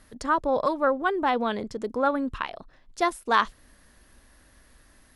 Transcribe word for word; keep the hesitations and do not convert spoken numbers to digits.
topple over one by one into the glowing pile. Just laugh.